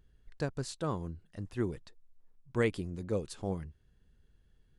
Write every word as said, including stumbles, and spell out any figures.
picked up a stone and threw it, breaking the goat's horn.